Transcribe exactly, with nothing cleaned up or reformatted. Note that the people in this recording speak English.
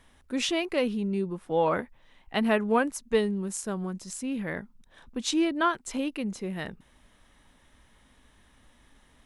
Grushenka he knew before, and had once been with someone to see her, but she had not taken to him.